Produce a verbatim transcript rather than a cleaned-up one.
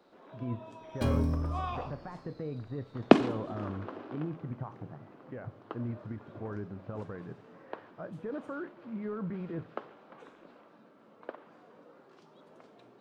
these shows, the, the fact that they exist is still, um, it needs to be talked about. Yeah, it needs to be supported and celebrated. Uh, Jennifer, your beat is